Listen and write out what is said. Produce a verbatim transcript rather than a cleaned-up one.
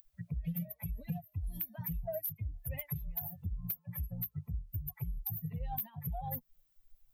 We're fooled by first impression. They're not all